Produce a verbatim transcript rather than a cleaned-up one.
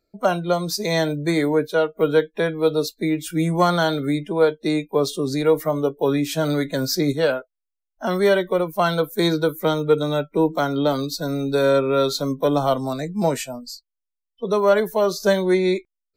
pendulums A and B, which are projected with the speeds v one and v two at t equals to zero from the position we can see here. And we are required to find the phase difference between the two pendulums in their uh, simple harmonic motions. So the very first thing we